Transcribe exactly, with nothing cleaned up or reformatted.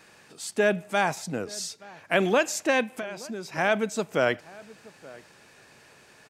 steadfastness. And let steadfastness have its effect,